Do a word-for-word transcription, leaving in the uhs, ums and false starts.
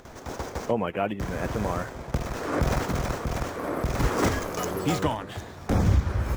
Oh my god, he's an S M R. He's gone.